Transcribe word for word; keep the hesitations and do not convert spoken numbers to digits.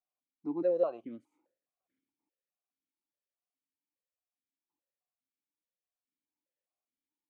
どこでもドアできます。